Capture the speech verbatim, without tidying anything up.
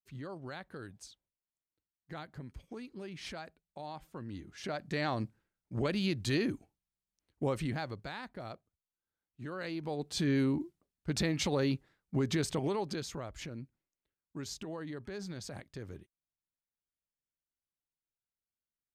your records got completely shut off from you, shut down, what do you do? Well, if you have a backup, you're able to potentially, with just a little disruption, restore your business activity.